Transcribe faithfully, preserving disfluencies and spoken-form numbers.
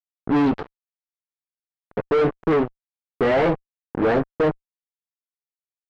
we go to day, Wednesday,